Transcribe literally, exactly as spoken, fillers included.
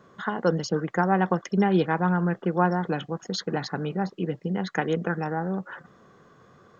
donde se ubicaba la cocina y llegaban amortiguadas las voces que las amigas y vecinas que habían trasladado